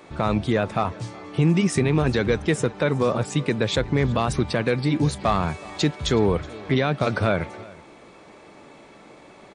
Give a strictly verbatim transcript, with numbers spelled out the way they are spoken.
काम किया था। हिंदी सिनेमा जगत के सत्तर व अस्सी के दशक में बासु चटर्जी उस पार, चितचोर, पिया का घर,